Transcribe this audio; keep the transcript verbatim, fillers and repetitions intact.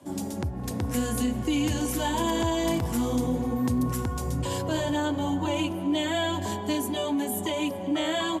'Cause it feels like home. But I'm awake now, there's no mistake now.